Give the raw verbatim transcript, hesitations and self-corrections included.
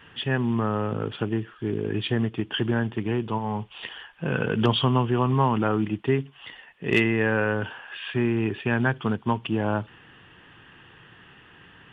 Hichem euh, savait que Hichem était très bien intégré dans, euh, dans son environnement, là où il était. Et euh, c'est, c'est un acte, honnêtement, qui a